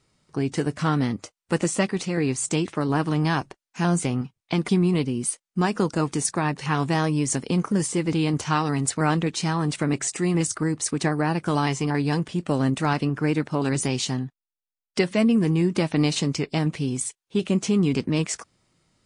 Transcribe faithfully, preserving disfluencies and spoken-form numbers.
to the comment, but the Secretary of State for Leveling Up, Housing, and Communities, Michael Gove, described how values of inclusivity and tolerance were under challenge from extremist groups which are radicalizing our young people and driving greater polarization. Defending the new definition to M Ps, he continued, it makes